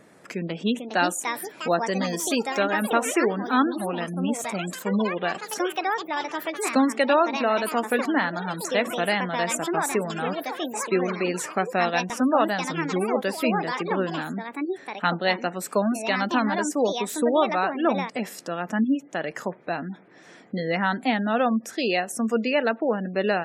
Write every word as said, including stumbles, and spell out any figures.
kunde hittas och att det nu sitter en person anhållen misstänkt för mordet. Skånska Dagbladet har följt med, Skånska Dagbladet har följt med när han träffade en av dessa personer, spolbilschauffören som var den som gjorde fyndet i brunnen. Han berättar för Skånskan att han hade svårt att sova långt efter att han hittade kroppen. Nu är han en av de tre som får dela på en belöning.